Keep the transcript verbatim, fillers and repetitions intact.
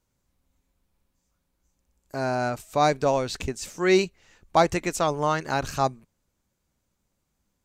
uh, five dollars kids free. Buy tickets online at Chab